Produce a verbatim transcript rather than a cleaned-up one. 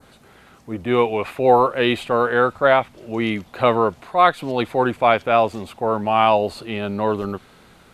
We do it with four A-Star aircraft. We cover approximately forty-five thousand square miles in northern